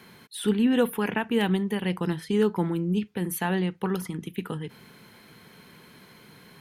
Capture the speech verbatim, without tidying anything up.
Su libro fue rápidamente reconocido como indispensable por los científicos de